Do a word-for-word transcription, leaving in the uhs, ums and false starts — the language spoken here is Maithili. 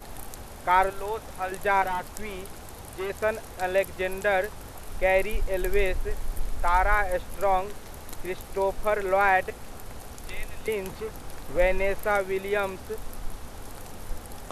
कार्लोस अल्ज़ाराक्वी, जेसन अलेक्जेंडर, कैरी एल्वेस, तारा strong, Christopher Lloyd, Jane Lynch, Vanessa Williams,